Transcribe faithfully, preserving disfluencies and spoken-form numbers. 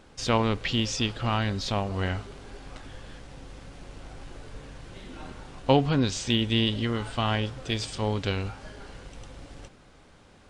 install the P C client software. Open the C D, you will find this folder.